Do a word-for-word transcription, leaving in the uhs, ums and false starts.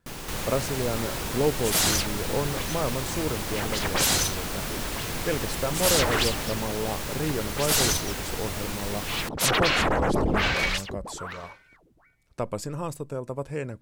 Brasilian Global T V on maailman suurimpia mediayhtiöitä. Pelkästään Moreiran johtamalla Rion paikallisuusohjelmalla on kaksitoista miljoonaa katsojaa. Tapasin haastateltavat heinäkuussa